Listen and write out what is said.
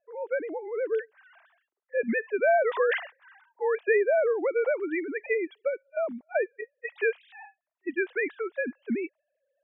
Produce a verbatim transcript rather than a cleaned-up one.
prove anyone will ever admit to that or, or say that or whether that was even the case, but um, I, it, it just it just makes no sense to me.